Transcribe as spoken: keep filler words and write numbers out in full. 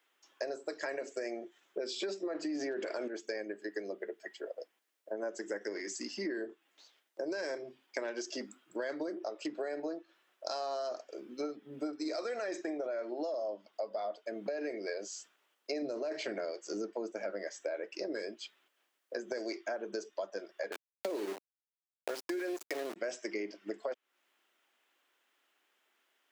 And it's the kind of thing that's just much easier to understand if you can look at a picture of it. And that's exactly what you see here. And then, can I just keep rambling? I'll keep rambling. Uh, the, the, the other nice thing that I love about embedding this in the lecture notes, as opposed to having a static image, is that we added this button, Edit Code, where students can investigate the question.